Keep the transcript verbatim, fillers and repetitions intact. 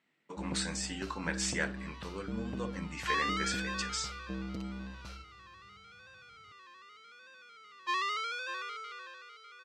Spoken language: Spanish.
como sencillo comercial en todo el mundo en diferentes fechas.